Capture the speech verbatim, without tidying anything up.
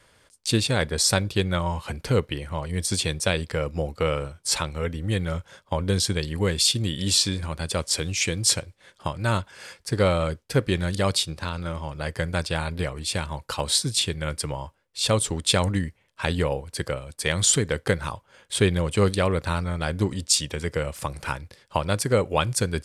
接下来的三天呢、哦、很特别、哦、因为之前在一个某个场合里面呢、哦、认识了一位心理医师、哦、他叫陈玄成、哦、那这个特别呢邀请他呢、哦、来跟大家聊一下、哦、考试前呢怎么消除焦虑，还有这个怎样睡得更好，所以呢我就邀了他呢来录一集的这个访谈。好，那这个完整的